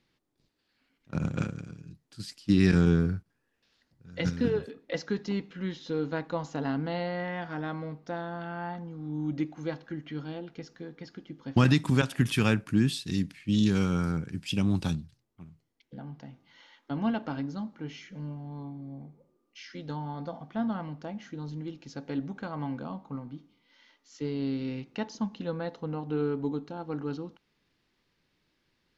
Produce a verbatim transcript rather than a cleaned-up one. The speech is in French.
Euh, tout ce qui est euh, Est-ce euh, que est-ce que t'es plus euh, vacances à la mer, à la montagne ou découverte culturelle? Qu'est-ce que qu'est-ce que tu moi, préfères? découverte culturelle plus, et puis, euh, et puis la montagne. Voilà. La montagne. Ben moi là par exemple, je suis, en, je suis dans, dans- en plein dans la montagne. Je suis dans une ville qui s'appelle Bucaramanga en Colombie. C'est quatre cents kilomètres au nord de Bogota à vol d'oiseau.